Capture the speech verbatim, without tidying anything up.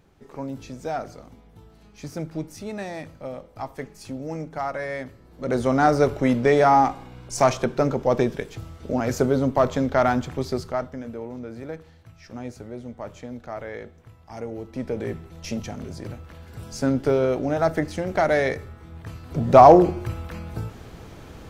Cronicizează și sunt puține uh, afecțiuni care rezonează cu ideea să așteptăm că poate îi trece. Una e să vezi un pacient care a început să scarpine de o lună de zile și una e să vezi un pacient care are o otită de cinci ani de zile. Sunt uh, unele afecțiuni care dau